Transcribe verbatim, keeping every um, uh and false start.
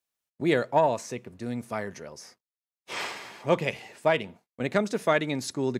We are all sick of doing fire drills. Okay, fighting. When it comes to fighting in school, the